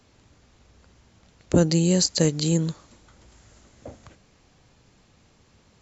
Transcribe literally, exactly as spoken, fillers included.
подъезд один